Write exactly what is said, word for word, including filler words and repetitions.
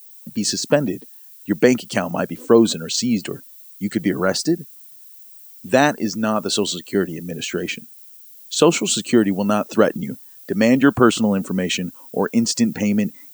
be suspended. Your bank account might be frozen or seized, or you could be arrested. That is not the Social Security Administration. Social Security will not threaten you, demand your personal information, or instant payment